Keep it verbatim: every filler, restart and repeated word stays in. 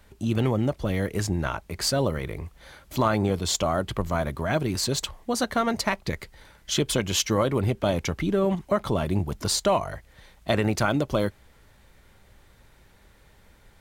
even when the player is not accelerating. Flying near the star to provide a gravity assist was a common tactic. Ships are destroyed when hit by a torpedo or colliding with the star. At any time, the player